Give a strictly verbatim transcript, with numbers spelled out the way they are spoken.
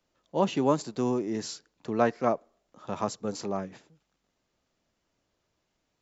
All she wants to do is to light up her husband's life.